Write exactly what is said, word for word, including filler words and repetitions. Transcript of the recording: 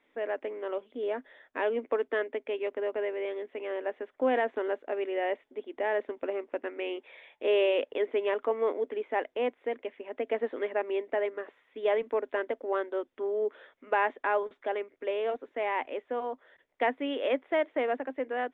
de la tecnología. Algo importante que yo creo que deberían enseñar en las escuelas son las habilidades digitales, son por ejemplo también eh, enseñar cómo utilizar Excel, que fíjate que esa es una herramienta demasiado importante cuando tú vas a buscar empleos, o sea, eso casi Excel se basa casi en toda